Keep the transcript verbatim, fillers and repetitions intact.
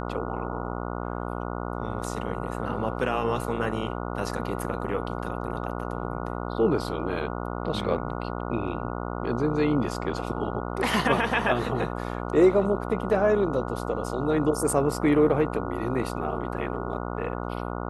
超おもろい。面白いですね。アマプラはそんなに確か月額料金高くなかったと思うんで。そうですよね。確か、うん、うん、いや全然いいんですけど、まあ、あの映画目的で入るんだとしたらそんなにどうせサブスクいろいろ入っても見れねえしなみたいなのがあって、